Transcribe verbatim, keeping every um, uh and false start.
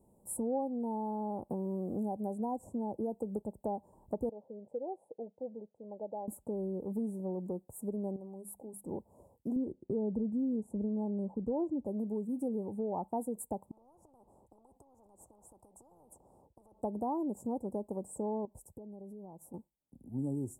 неоднозначно, и это бы как-то, во-первых, интерес у публики магаданской вызвало бы к современному искусству, и э, другие современные художники, они бы увидели, во, оказывается, так можно, и мы тоже начнем что-то делать, и вот тогда начнет вот это вот все постепенно развиваться. У меня есть